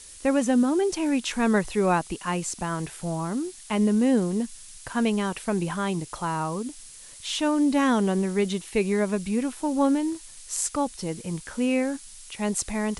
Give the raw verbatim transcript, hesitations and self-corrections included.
There was a momentary tremor throughout the ice-bound form, and the moon, coming out from behind a cloud, shone down on the rigid figure of a beautiful woman sculpted in clear, transparent